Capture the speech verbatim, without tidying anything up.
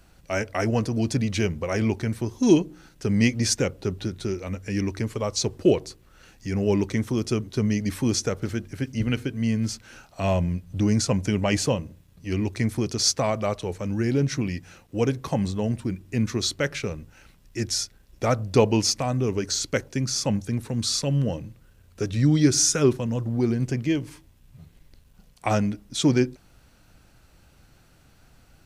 I, I want to go to the gym, but I'm looking for her to make the step, to, to, to, and you're looking for that support, you know, or looking for her to, to make the first step, if it, if it, even if it means um, doing something with my son. You're looking for her to start that off. And really and truly, what it comes down to in introspection, it's that double standard of expecting something from someone that you yourself are not willing to give. And so that